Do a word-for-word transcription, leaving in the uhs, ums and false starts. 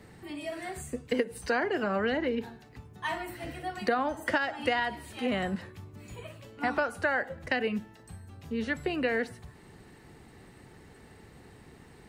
Video this? It started already. I was thinking that we don't cut Dad's skin. How about start cutting? Use your fingers.